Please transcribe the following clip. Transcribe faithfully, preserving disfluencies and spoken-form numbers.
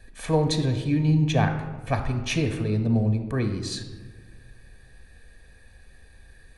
flaunted a Union Jack flapping cheerfully in the morning breeze.